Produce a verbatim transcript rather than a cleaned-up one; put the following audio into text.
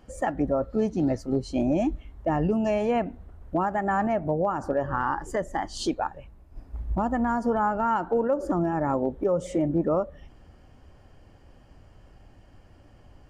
ဆက်ပြီးတော့တွေးကြည့်မယ်ဆိုလို့ရှိရင်ဒါလူငယ်ရဲ့ဝါသနာနဲ့ဘဝဆိုတဲ့ဟာအဆက်ဆက်ရှိပါတယ်ဝါသနာဆိုတာကကိုလှုပ်ဆောင်ရတာကိုပျော်ရွှင်ပြီးတော့